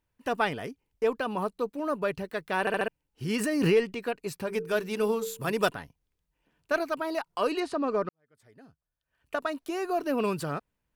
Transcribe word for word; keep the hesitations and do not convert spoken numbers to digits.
तपाईँलाई एउटा महत्त्वपूर्ण बैठकका कारण हिजै रेल टिकट स्थगित गरिदिनुहोस् भनी बताएँ, तर तपाईँले अहिलेसम्म गर्नुभएको छैन। तपाईँ के गर्दै हुनुहुन्छ, हँ?